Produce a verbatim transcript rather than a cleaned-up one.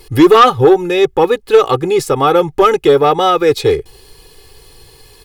વિવાહ હોમને પવિત્ર અગ્નિ સમારંભ પણ કહેવામાં આવે છે.